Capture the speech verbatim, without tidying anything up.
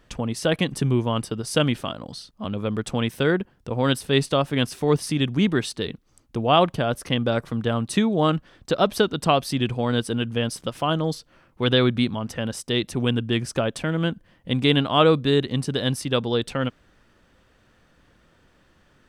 twenty-second to move on to the semifinals. On November twenty-third, the Hornets faced off against fourth-seeded Weber State. The Wildcats came back from down two one to upset the top-seeded Hornets and advance to the finals, where they would beat Montana State to win the Big Sky tournament and gain an auto bid into the N C double A tournament.